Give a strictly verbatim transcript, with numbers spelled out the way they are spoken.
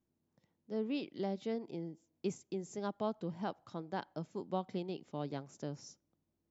the Red Legend in is in Singapore to help conduct a football clinic for youngsters